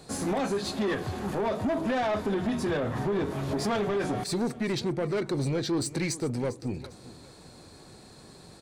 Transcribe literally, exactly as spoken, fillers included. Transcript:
Смазочки. Вот. Ну, для автолюбителя будет максимально полезно. Всего в перечне подарков значилось триста два пункта.